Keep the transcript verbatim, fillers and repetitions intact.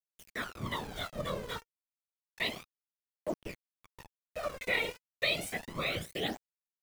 Ok, pensa a questo.